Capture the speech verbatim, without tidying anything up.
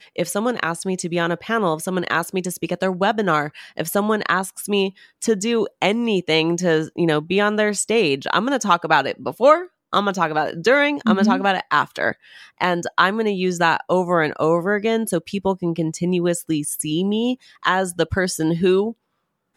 If someone asks me to be on a panel, if someone asks me to speak at their webinar, if someone asks me to do anything to, you know, be on their stage, I'm going to talk about it before, I'm going to talk about it during, mm-hmm. I'm going to talk about it after. And I'm going to use that over and over again so people can continuously see me as the person who